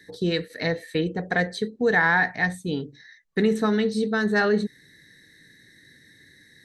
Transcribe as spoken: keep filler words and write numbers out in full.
que é feita para te curar, assim, principalmente de mazelas